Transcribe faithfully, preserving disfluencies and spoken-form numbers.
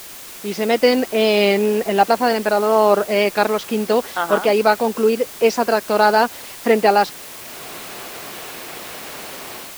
Y se meten en, en la plaza del emperador eh, Carlos quinto, Ajá. porque ahí va a concluir esa tractorada frente a las